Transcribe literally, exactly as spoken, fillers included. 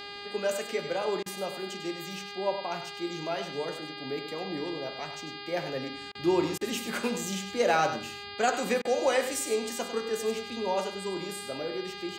Começa a quebrar o ouriço na frente deles e expor a parte que eles mais gostam de comer, que é o miolo, né? A parte interna ali do ouriço. Eles ficam desesperados. Pra tu ver como é eficiente essa proteção espinhosa dos ouriços. A maioria dos peixes